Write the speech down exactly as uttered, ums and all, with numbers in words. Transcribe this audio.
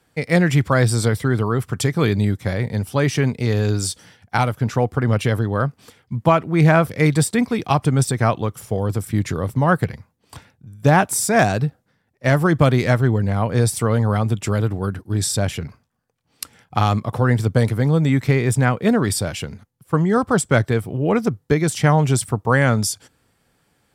Energy prices are through the roof, particularly in the U K. Inflation is out of control pretty much everywhere. But we have a distinctly optimistic outlook for the future of marketing. That said, everybody everywhere now is throwing around the dreaded word recession. Um, according to the Bank of England, the U K is now in a recession. From your perspective, what are the biggest challenges for brands